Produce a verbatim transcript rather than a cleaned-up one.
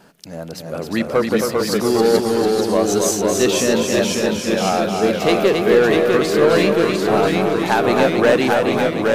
And a, a repurposed school, as well as this position, and, and uh, they take it very personally, uh, having it ready, having it ready.